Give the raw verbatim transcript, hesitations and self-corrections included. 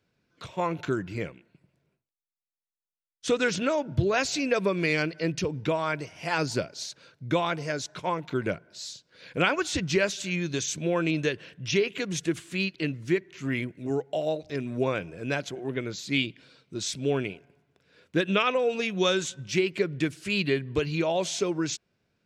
conquered him. So there's no blessing of a man until God has us. God has conquered us. And I would suggest to you this morning that Jacob's defeat and victory were all in one. And that's what we're going to see this morning. That not only was Jacob defeated, but he also received